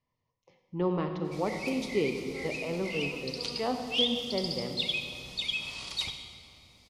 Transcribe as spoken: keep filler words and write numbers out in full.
No matter what they did, the elevators just didn't send them.